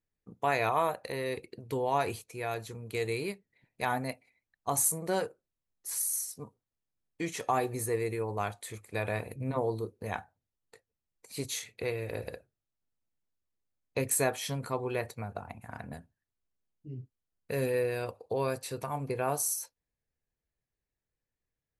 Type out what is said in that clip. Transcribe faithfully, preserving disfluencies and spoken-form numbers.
Bayağı e, doğa ihtiyacım gereği. Yani aslında üç ay vize veriyorlar Türklere. Ne oldu? Yani hiç e, exception kabul etmeden yani. Hı. E, o açıdan biraz